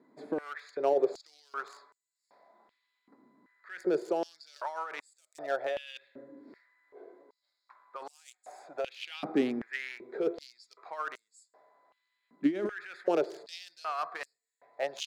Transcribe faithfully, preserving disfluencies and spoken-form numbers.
first in all the stores. Christmas songs that are already stuck in your head. The lights, the shopping, the cookies, the parties. Do you ever just want to stand up and, and shout